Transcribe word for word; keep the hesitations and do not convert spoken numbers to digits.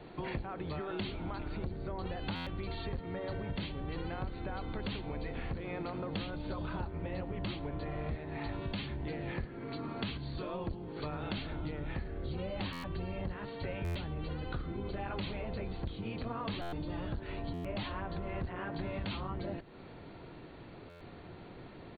Out of your league, my team's on that I V shit, man, we doing it, non-stop pursuing it. Been on the run so hot, man, we ruined it. Yeah, so far, yeah. Yeah, I've been, I stay running, and the crew that I win, they just keep on running now. Yeah, I've been, I've been on the